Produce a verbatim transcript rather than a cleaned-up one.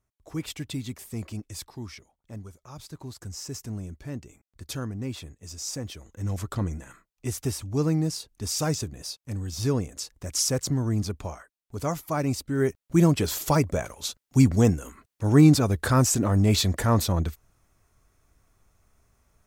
Quick strategic thinking is crucial, and with obstacles consistently impending, determination is essential in overcoming them. It's this willingness, decisiveness, and resilience that sets Marines apart. With our fighting spirit, we don't just fight battles, we win them. Marines are the constant our nation counts on to